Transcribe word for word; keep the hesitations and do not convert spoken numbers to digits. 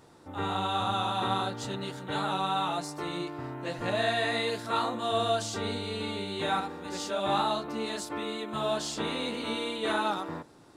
עד שנכנסתי להיכל משיח ושאלתי את פי משיח